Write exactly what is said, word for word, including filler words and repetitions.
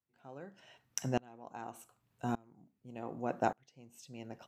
color, and then I will ask, um, you know, what that pertains to me in the